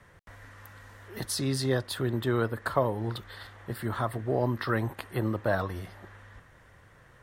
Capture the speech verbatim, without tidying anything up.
It's easier to endure the cold if you have a warm drink in the belly.